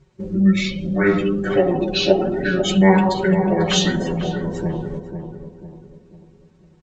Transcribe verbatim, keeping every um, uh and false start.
With red-coloured solid hairs marked N Y C for microphone.